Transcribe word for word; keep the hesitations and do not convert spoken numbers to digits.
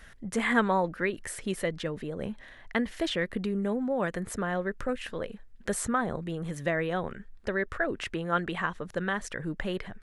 "Damn all Greeks," he said jovially, and Fisher could do no more than smile reproachfully, the smile being his very own, the reproach being on behalf of the master who paid him.